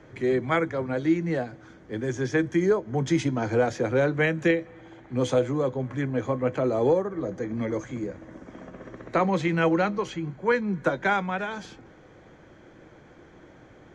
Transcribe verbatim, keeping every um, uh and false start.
que marca una línea en ese sentido. Muchísimas gracias, realmente nos ayuda a cumplir mejor nuestra labor, la tecnología. Estamos inaugurando cincuenta cámaras